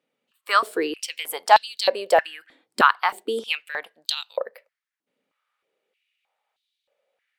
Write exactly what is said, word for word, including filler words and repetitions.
Feel free to visit w w w dot f b hanford dot org.